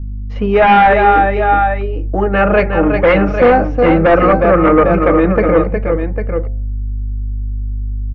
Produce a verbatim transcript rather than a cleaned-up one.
sí hay, hay, hay una recompensa en verlo cronológicamente, creo que, creo que